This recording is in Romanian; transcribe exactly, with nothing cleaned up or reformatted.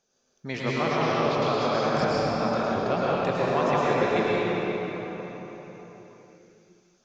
Mijlocașul a fost transferat săptămâna trecută de formația pregătirii.